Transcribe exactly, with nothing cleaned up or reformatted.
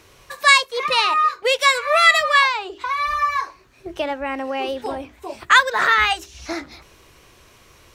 Fighty pit! We gotta run away! Help! We gotta run away, boy. I will hide!